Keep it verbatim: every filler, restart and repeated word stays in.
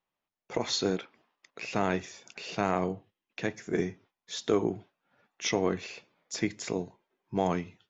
prosser, llaeth, llaw, cegddu, stow, troell, teitl, moi